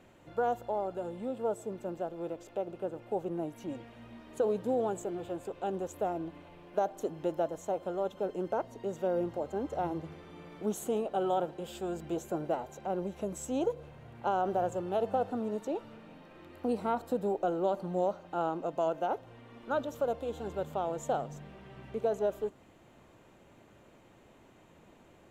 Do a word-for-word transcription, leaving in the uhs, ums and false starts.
Breath are the usual symptoms that we would expect because of COVID nineteen. So we do want clinicians to understand that tidbit, that the psychological impact is very important, and we're seeing a lot of issues based on that. And we concede um, that as a medical community, we have to do a lot more um, about that, not just for the patients, but for ourselves. Because if